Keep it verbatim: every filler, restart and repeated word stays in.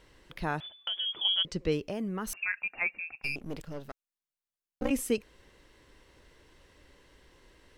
podcast to be and must be taking medical advice. Please seek